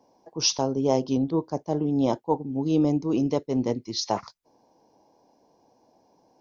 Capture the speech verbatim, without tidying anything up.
Erakustaldia egin du Kataluniako mugimendu independentistak.